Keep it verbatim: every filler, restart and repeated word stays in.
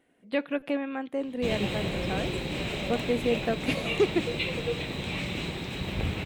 Yo creo que me mantendría al tanto, ¿sabes? Porque siento que